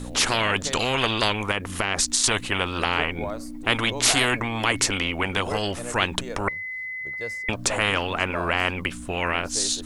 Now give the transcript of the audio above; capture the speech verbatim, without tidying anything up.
charged all along that vast circular line, and we cheered mightily when the whole front broke tail and ran before us.